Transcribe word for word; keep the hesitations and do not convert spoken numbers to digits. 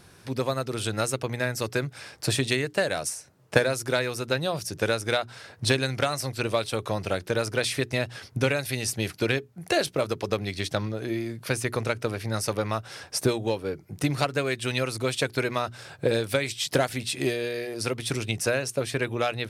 budowana drużyna, zapominając o tym, co się dzieje teraz. Teraz grają zadaniowcy, teraz gra Jalen Brunson, który walczy o kontrakt, teraz gra świetnie Dorian Finney-Smith, który też prawdopodobnie gdzieś tam kwestie kontraktowe, finansowe ma z tyłu głowy. Tim Hardaway junior z gościa, który ma wejść, trafić, zrobić różnicę, stał się regularnie